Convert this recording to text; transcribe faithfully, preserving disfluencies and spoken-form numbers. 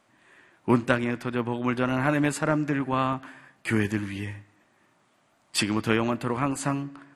온 땅에 흩어져 복음을 전하는 하나님의 사람들과 교회들 위해 지금부터 영원토록 항상